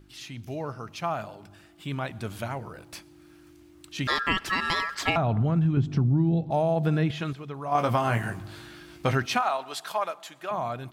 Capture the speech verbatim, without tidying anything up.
she bore her child, he might devour it. She child, one who is to rule all the nations with a rod of iron. But her child was caught up to God and